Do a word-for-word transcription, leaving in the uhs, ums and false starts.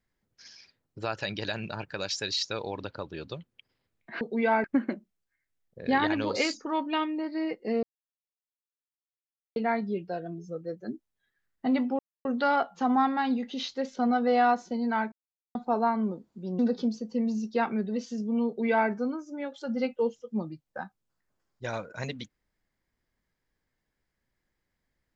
Zaten gelen arkadaşlar işte orada kalıyordu. Uyar. Ee, Yani yani o bu ev s- problemleri e, şeyler girdi aramıza dedin. Hani burada tamamen yük işte sana veya senin arkadaşına falan mı bindi? Burada kimse temizlik yapmıyordu ve siz bunu uyardınız mı yoksa direkt dostluk mu bitti? ya hani bir